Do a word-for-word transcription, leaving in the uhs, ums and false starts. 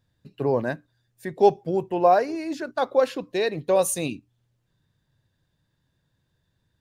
entrou, né? Ficou puto lá e já tacou a chuteira. Então, assim...